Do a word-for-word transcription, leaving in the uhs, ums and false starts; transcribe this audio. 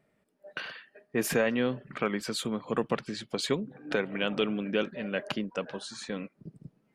Ese año realiza su mejor participación, terminando el mundial en la quinta posición.